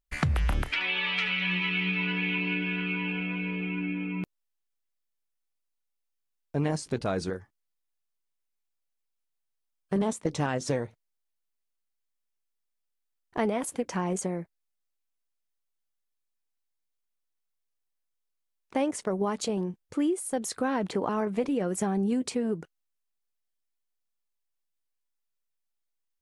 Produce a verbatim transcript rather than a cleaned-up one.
Anesthetizer. Anesthetizer. Anesthetizer. Thanks for watching. Please subscribe to our videos on YouTube.